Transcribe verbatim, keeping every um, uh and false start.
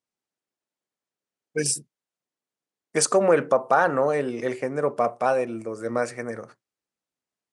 Pues es como el papá, ¿no? El, el género papá de los demás géneros.